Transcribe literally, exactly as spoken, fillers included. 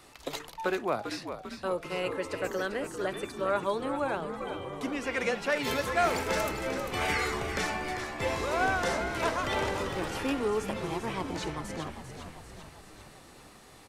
But it works. Okay, Christopher Columbus, let's explore a whole new world. Give me a second to get changed, let's go! There are three rules that whatever happens, you must not.